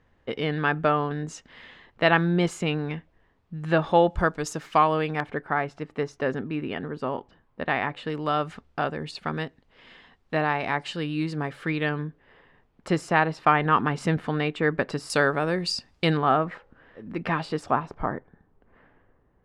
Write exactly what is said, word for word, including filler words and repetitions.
in my bones that I'm missing the whole purpose of following after Christ if this doesn't be the end result, that I actually love others from it, that I actually use my freedom to satisfy not my sinful nature, but to serve others in love. Gosh, this last part.